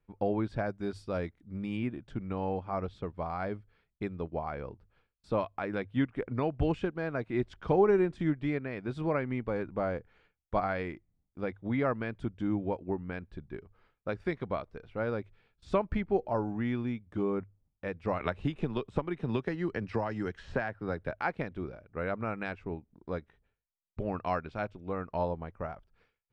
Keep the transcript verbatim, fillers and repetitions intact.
always had this like need to know how to survive in the wild. So I like you'd get, no bullshit, man. Like it's coded into your D N A. This is what I mean by by by like we are meant to do what we're meant to do. Like think about this, right? Like some people are really good at drawing. Like he can look, somebody can look at you and draw you exactly like that. I can't do that, right? I'm not a natural like born artist. I have to learn all of my craft.